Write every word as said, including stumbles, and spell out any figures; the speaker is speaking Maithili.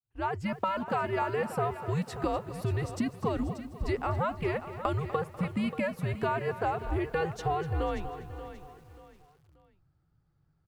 राज्यपाल कार्यालय सँ पूछि कऽ सुनिश्चित करू जे अहाँके अनुपस्थिति के स्वीकार्यता भेटल छल नहि।